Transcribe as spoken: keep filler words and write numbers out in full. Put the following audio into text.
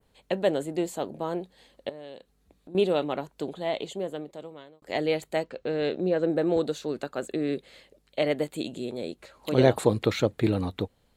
Ebben az időszakban miről maradtunk le, és mi az, amit a románok elértek, mi az, amiben módosultak az ő eredeti igényeik. Hogy a legfontosabb pillanatok